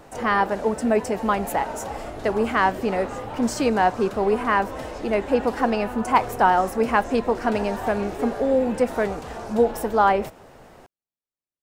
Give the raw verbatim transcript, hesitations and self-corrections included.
Have an automotive mindset, that we have, you know, consumer people, we have, you know, people coming in from textiles, we have people coming in from, from all different walks of life.